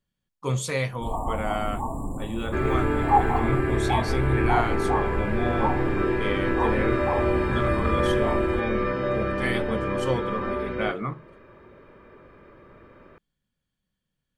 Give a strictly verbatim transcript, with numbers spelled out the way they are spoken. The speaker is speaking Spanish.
consejos para ayudar como a tener como conciencia en general sobre cómo eh, tener una mejor relación con, con ustedes o entre nosotros en general, ¿no?